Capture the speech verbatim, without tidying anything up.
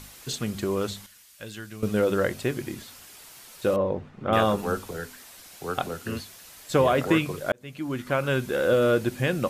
listening to us as they're doing their other activities. So um, yeah, the work lurk, work lurkers. So yeah, I think lurk. I think it would kind of uh, depend